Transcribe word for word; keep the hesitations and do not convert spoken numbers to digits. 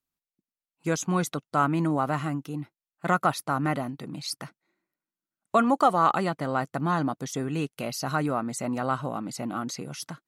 Jos muistuttaa minua vähänkin, rakastaa mädäntymistä. On mukavaa ajatella, että maailma pysyy liikkeessä hajoamisen ja lahoamisen ansiosta.